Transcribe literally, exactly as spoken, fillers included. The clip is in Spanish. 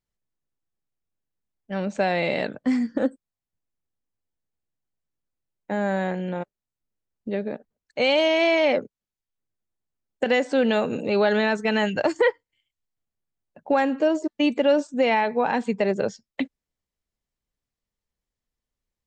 Vamos a ver. Ah, no, yo creo. ¡Eh! tres uno, igual me vas ganando. ¿Cuántos litros de agua? Así, tres dos.